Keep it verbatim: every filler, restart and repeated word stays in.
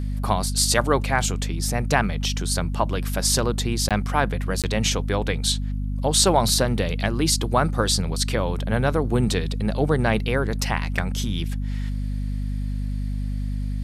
caused several casualties and damage to some public facilities and private residential buildings. Also on Sunday, at least one person was killed and another wounded in an overnight air attack on Kyiv.